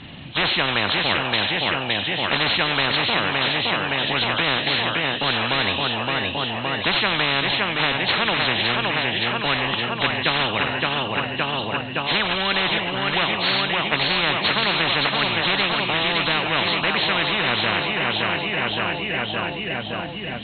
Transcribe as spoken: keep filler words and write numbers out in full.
This young man's heart, and this young man's heart was bent on money, on money, on money. This young man, this young man had tunnel vision on the dollar, dollar, dollar. He wanted wealth, and he had tunnel vision on getting all of that wealth. Maybe some of you have that. You have that. You have that. You have that. You have that.